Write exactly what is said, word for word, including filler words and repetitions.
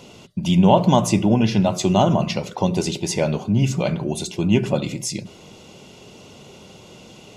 Die nordmazedonische Nationalmannschaft konnte sich bisher noch nie für ein großes Turnier qualifizieren.